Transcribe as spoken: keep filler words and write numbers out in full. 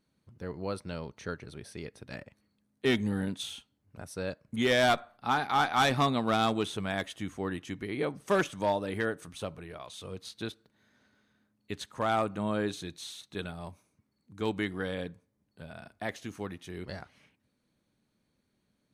There was no church as we see it today. Ignorance. That's it. Yeah, I, I, I hung around with some Acts two forty-two. You know, first of all, they hear it from somebody else, so it's just it's crowd noise. It's you know, go Big Red, uh, Acts two forty-two. Yeah.